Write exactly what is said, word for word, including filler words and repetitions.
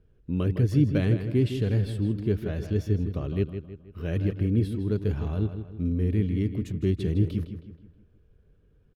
مرکزی بینک کے شرح سود کے فیصلے سے متعلق غیر یقینی صورتحال میرے لیے کچھ بے چینی کی